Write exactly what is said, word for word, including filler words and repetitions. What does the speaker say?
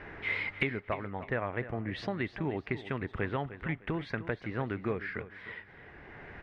Et le parlementaire a répondu sans détour aux questions des présents, plutôt sympathisants de gauche.